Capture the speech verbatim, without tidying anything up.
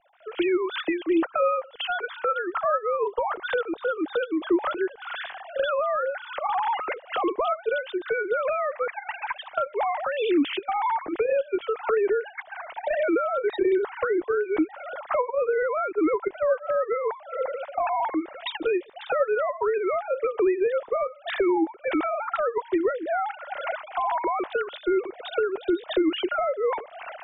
Excuse me, uh, China Southern Cargo, box seven seven seven two hundred. L R. On the box it actually says L R, but that's not range. This is a freighter. And uh, this is a freight version. Oh, well, there it was, the Milk and Store Cargo. Um, they started operating on this, I believe they have about two in the cargo fleet right now. Um, on services, services to Chicago.